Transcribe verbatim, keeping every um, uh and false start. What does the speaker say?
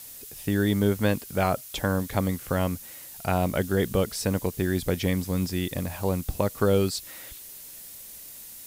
theory movement, that term coming from um, a great book, Cynical Theories by James Lindsay and Helen Pluckrose.